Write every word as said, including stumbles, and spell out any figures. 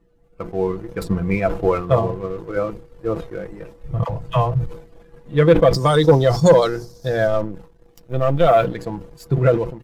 på vilka som är med på den. Ja. Och, och jag, jag tycker det är jättebra. Ja, ja. Jag vet bara att varje gång jag hör eh, den andra liksom, stora låten